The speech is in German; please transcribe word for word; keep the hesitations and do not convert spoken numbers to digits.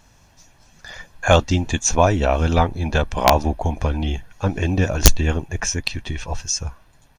Er diente zwei Jahre lang in der Bravo-Kompanie, am Ende als deren Executive Officer.